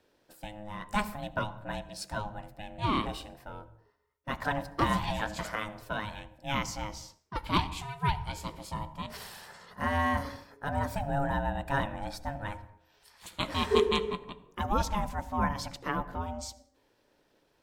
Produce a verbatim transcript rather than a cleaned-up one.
Thing, uh, definitely bulk, maybe Skull would have been yeah. pushing for. That kind of dirty on the hand fighting. Yes, yes. Okay, shall we rate this episode then? Uh, I mean, I think we all know where we're going with this, don't we? I was going for a four and a six power coins.